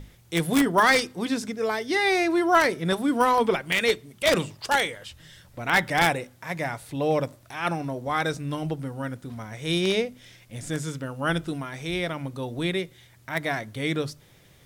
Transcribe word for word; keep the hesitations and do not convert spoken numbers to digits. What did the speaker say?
if we right, we just get to like, yay, we right. And if we wrong, be like, man, it Gators was trash. But I got it. I got Florida. I don't know why this number been running through my head. And since it's been running through my head, I'm going to go with it. I got Gators